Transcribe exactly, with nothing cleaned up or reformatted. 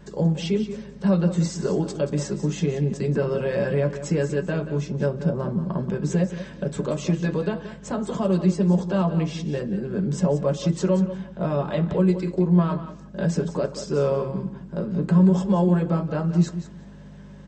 ომში თავდაცვის უწყების გუშინ წინდელ რეაქციაზე და გუშინ დავთვალ ამბებზე რაც უკავშირდებოდა სამწუხაროდ ისე მოხდა აღნიშნე საუბარშიც რომ აი პოლიტიკურმა ასე ვთქვათ გამოხმაურებამ და ამ